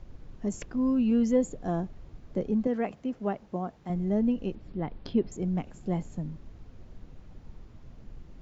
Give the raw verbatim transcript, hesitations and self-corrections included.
Her school uses a the interactive whiteboard and learning aids like cubes in maths lesson.